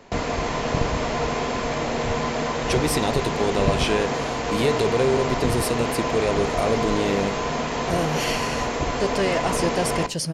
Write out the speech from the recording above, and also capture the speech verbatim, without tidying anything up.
Čo by si na toto povedala, že je dobré urobiť ten zasadací poriadok, alebo nie je? Uh, toto je asi otázka, čo sme